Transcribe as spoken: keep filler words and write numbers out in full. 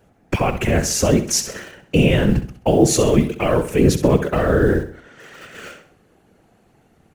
podcast sites, and also our Facebook, our